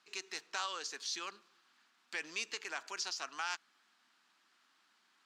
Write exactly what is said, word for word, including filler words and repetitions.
que este estado de excepción permite que las Fuerzas Armadas